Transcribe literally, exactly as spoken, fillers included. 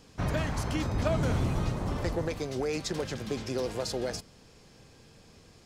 Tanks keep coming. I think we're making way too much of a big deal of Russell Westbrook.